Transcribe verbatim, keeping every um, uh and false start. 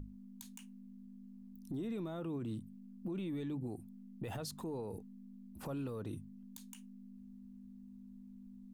Nyiri marori ɓuri welugo ɓe hasko follore.